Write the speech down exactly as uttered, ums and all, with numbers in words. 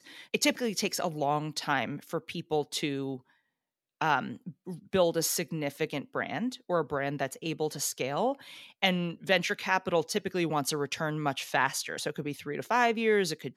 it typically takes a long time for people to um, build a significant brand or a brand that's able to scale. And venture capital typically wants a return much faster. So it could be three to five years. It could